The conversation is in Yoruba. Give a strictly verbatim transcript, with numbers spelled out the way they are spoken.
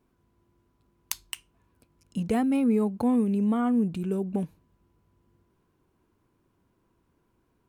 Ìdá mẹ́rin ọgọ́rùn-ún ní márùndínlọ́gbọ̀n.